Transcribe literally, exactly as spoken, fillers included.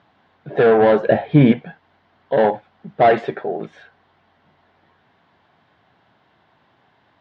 there was a heap of bicycles